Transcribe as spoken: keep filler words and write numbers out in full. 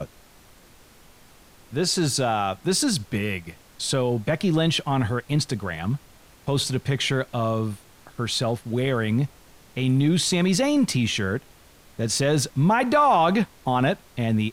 This is uh, this is big. So Becky Lynch on her Instagram posted a picture of herself wearing a new Sami Zayn t-shirt that says "My Dog" on it, and the